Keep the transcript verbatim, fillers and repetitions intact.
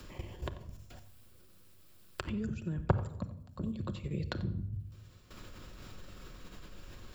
южный парк конъюнктивит